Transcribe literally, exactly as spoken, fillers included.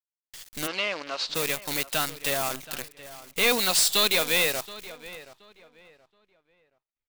Non è una storia come tante altre, è una storia vera.